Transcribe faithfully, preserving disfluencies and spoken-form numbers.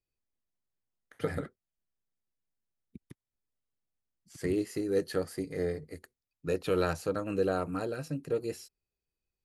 Claro. Sí, sí, de hecho, sí. Eh, es- de hecho, la zona donde la más la hacen creo que es